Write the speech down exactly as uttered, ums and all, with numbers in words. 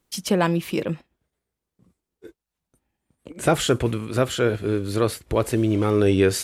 właścicielami firm? Zawsze, pod, zawsze wzrost płacy minimalnej jest